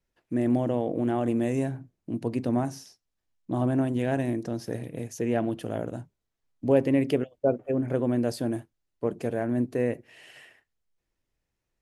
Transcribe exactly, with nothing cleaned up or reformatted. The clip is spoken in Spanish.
Me demoro una hora y media, un poquito más, más o menos en llegar, entonces eh, sería mucho, la verdad. Voy a tener que preguntarte unas recomendaciones, porque realmente